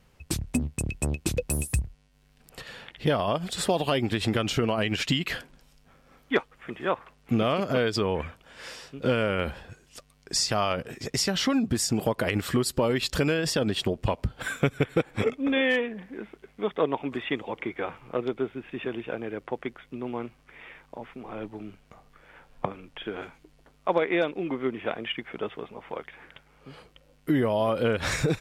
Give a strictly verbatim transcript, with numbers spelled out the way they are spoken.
Ja, das war doch eigentlich ein ganz schöner Einstieg. Ja, finde ich auch. Na, also, äh, ist ja, ist ja schon ein bisschen Rock-Einfluss bei euch drin, ist ja nicht nur Pop. Nee, es wird auch noch ein bisschen rockiger. Also das ist sicherlich eine der poppigsten Nummern auf dem Album. Und, äh, aber eher ein ungewöhnlicher Einstieg für das, was noch folgt. Ja, äh,